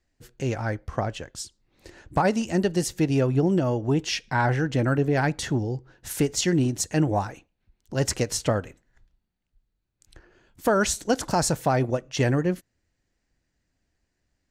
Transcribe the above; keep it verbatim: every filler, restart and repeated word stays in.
A I projects. By the end of this video, you'll know which Azure Generative A I tool fits your needs and why. Let's get started. First, let's classify what generative